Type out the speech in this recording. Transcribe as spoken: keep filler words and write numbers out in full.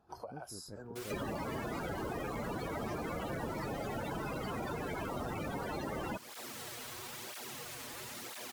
class and live.